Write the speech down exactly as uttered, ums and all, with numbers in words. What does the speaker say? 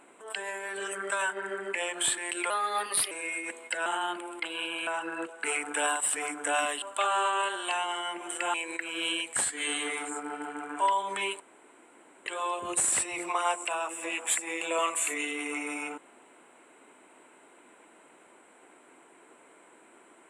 Epsilon, zeta, beta, theta, alpha, lambda, nixi, omega, sigma, tau, epsilon, phi.